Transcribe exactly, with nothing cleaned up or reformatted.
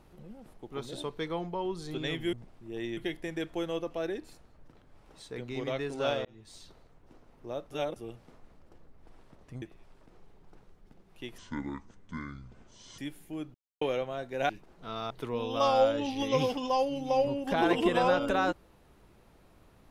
Hum, ficou pra você só pegar um baúzinho. Tu nem viu. E aí, o que, que tem depois na outra parede? Isso é game designs. Lá atrás. Tem... O que, que será que tem? Se fudeu, era uma grade. Ah, trollagem. O cara querendo atrasar.